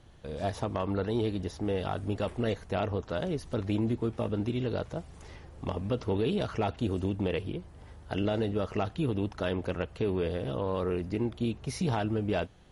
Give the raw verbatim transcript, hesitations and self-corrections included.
ऐसा मामला नहीं है कि जिसमें आदमी का अपना इख्तियार होता है। इस पर दीन भी कोई पाबंदी नहीं लगाता। मोहब्बत हो गई, अखलाकी हुदूद में रहिए। अल्लाह ने जो अखलाकी हुदूद कायम कर रखे हुए हैं और जिनकी किसी हाल में भी